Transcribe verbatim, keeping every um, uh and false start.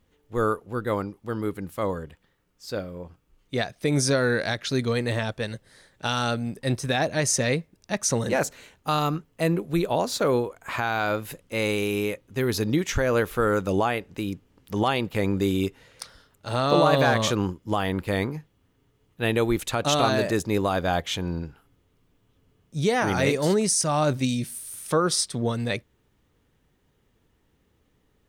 we're we're going we're moving forward. So yeah, things are actually going to happen. Um, and to that I say, excellent. Yes. Um, and we also have a there was a new trailer for the Lion the the Lion King, the oh. the live action Lion King. And I know we've touched uh, on the Disney live action. Yeah, remakes. I only saw the first one that